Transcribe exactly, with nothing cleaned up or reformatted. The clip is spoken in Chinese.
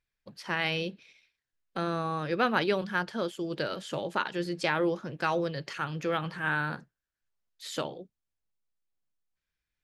才嗯、呃有办法用它特殊的手法，就是加入很高温的汤，就让它熟。